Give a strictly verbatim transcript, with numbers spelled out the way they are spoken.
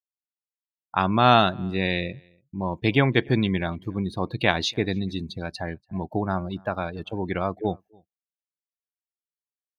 아마 인제 뭐 배기영 대표님이랑 두 분이서 어떻게 아시게 됐는지는 제가 잘 뭐 고건 아마 이따가 여쭤보기로 하고